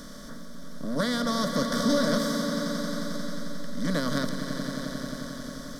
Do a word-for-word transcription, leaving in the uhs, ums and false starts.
ran off a cliff. You now have